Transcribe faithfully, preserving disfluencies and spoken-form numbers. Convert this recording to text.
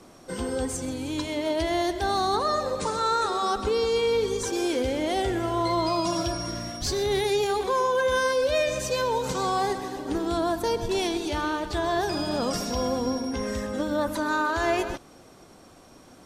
热血能把冰雪融，是有人饮酒酣，乐在天涯争锋，乐在